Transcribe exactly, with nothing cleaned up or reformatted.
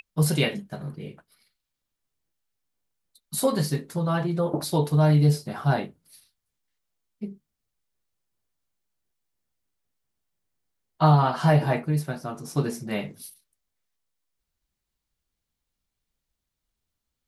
オーストリアに行ったので、そうですね、隣の、そう、隣ですね、はい。えああ、はいはい、クリスマスの後、そうですね。